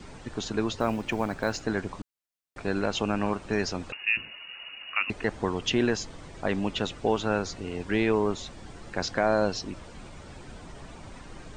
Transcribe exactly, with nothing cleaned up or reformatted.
que a usted le gustaba mucho Guanacaste, le recomiendo que es la zona norte de Santa Fe, que por los chiles hay muchas pozas, eh, ríos, cascadas y